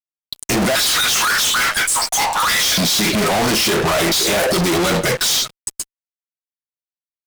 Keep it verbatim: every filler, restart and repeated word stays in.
Investors were expected from corporations seeking ownership rights after the Olympics.